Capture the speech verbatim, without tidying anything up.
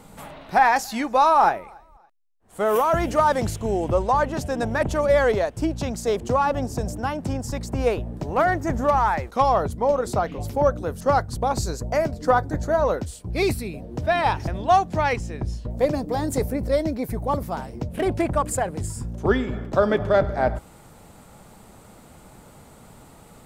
Pass you by. Ferrari Driving School, the largest in the metro area, teaching safe driving since nineteen sixty-eight. Learn to drive cars, motorcycles, forklifts, trucks, buses, and tractor-trailers. Easy, fast, and low prices. Payment plans and free training if you qualify. Free pickup service. Free permit prep at